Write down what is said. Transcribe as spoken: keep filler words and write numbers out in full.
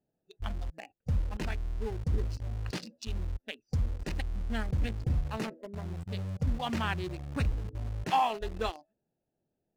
on the back. I'm like real bitch, I shoot you in the face. Second round bitch, I left them on the face. Two, I'm out of it quick. All of y'all.